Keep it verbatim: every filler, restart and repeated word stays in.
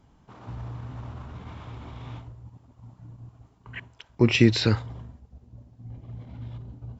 учиться